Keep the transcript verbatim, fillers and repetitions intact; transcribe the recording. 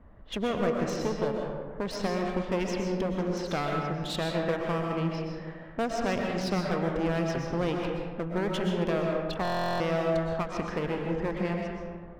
She wrote like the Sibyl. Her sorrowful face moved over the stars and shattered their harmonies. Last night he saw her with the eyes of Blake, a virgin widow, tall, veiled, consecrated, with her hands